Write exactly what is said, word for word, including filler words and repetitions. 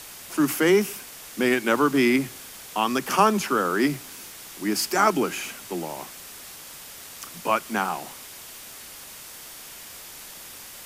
Through faith, may it never be. On the contrary, we establish the law. But now,